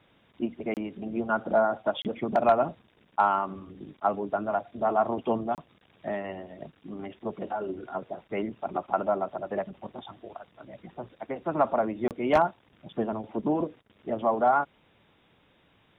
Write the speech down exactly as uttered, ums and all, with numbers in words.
i sí que hi tingui una altra estació soterrada um, al voltant de la, de la rotonda eh, més propera al, al castell per la part de la carretera que porta a Sant Cugat. Aquesta, aquesta és la previsió que hi ha, després en un futur ja es veurà